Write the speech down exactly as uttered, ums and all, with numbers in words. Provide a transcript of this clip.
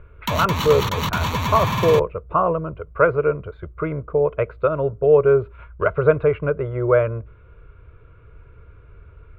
Lansford may have a passport, a parliament, a president, a Supreme Court, external borders, representation at the U N.